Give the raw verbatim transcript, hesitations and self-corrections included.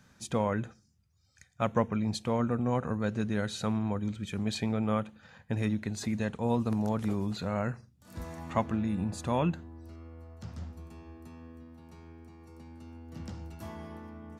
installed are properly installed or not, or whether there are some modules which are missing or not. And here you can see that all the modules are properly installed.